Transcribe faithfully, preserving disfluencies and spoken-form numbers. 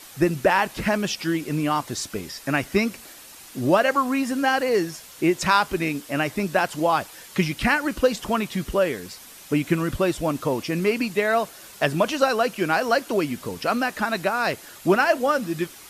than bad chemistry in the office space. And I think whatever reason that is, it's happening, and I think that's why. Because you can't replace twenty-two players, but you can replace one coach. And maybe, Daryl, as much as I like you, and I like the way you coach, I'm that kind of guy. When I won the